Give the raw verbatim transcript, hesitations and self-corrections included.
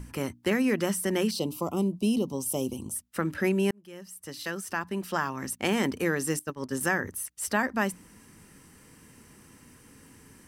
They're your destination for unbeatable savings. From premium gifts to show-stopping flowers and irresistible desserts. Start by